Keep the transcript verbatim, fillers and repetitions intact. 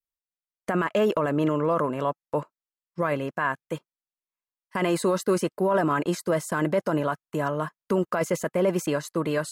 Tämä ei ole minun loruni loppu, Riley päätti. Hän ei suostuisi kuolemaan istuessaan betonilattialla tunkkaisessa televisiostudiossa